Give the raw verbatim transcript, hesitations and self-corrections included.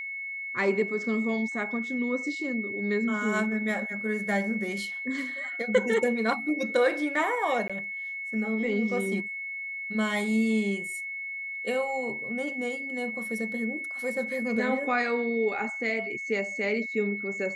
Aí depois, quando vou almoçar, continuo assistindo o mesmo Ah, filme. minha, minha minha curiosidade não deixa. Eu preciso terminar o filme todinho na hora. Senão não, não Entendi. consigo. Mas eu nem, nem lembro qual foi sua pergunta. Qual foi sua pergunta Não, mesmo? qual é o, a série, se é série, filme que você